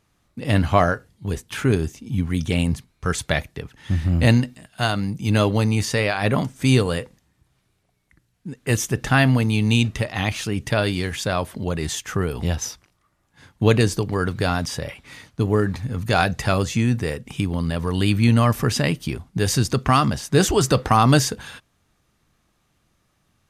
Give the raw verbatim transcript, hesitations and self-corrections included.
and heart with truth, you regain perspective. Mm-hmm. And, um, you know, when you say, I don't feel it, it's the time when you need to actually tell yourself what is true. Yes. What does the Word of God say? The Word of God tells you that He will never leave you nor forsake you. This is the promise. This was the promise